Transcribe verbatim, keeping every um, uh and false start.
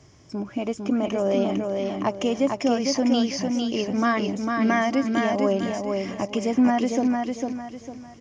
mujeres que me rodean, aquellas que hoy son hijas, hermanas, madres y abuelas, aquellas madres solteras